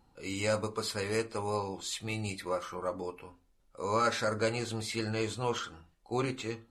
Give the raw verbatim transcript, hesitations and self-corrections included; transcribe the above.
Я бы посоветовал сменить вашу работу. Ваш организм сильно изношен. Курите?